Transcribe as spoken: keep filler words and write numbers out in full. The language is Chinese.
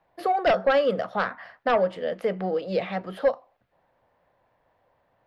松的观影的话，那我觉得这部也还不错。